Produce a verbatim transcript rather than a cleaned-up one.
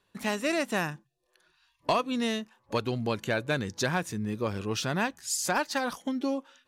منتظرتن. آبینه با دنبال کردن جهت نگاه روشنک سر چرخوند و